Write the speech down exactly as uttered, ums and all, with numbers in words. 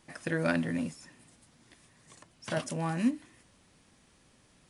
through underneath. So that's one.